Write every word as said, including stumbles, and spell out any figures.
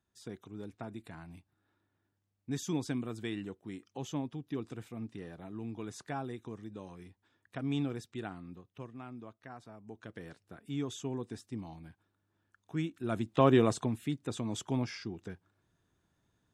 se crudeltà di cani. Nessuno sembra sveglio qui, o sono tutti oltre frontiera, lungo le scale e i corridoi. Cammino respirando, tornando a casa a bocca aperta, io solo testimone. Qui la vittoria o la sconfitta sono sconosciute.